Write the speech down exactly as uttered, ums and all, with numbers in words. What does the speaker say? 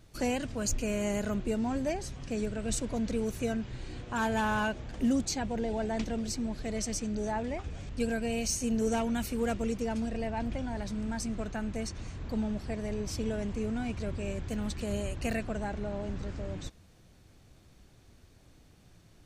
Mujer, pues que rompió moldes, que yo creo que su contribución a la lucha por la igualdad entre hombres y mujeres es indudable. Yo creo que es sin duda una figura política muy relevante, una de las más importantes como mujer del siglo veintiuno, y creo que tenemos que, que recordarlo entre todos.